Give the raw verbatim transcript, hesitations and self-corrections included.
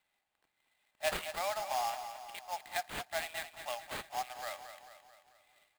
As he rode along, people kept spreading their cloaks on the road.